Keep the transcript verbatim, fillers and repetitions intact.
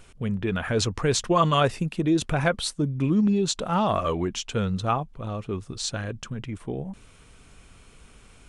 When dinner has oppressed one, I think it is perhaps the gloomiest hour which turns up out of the sad twenty-four.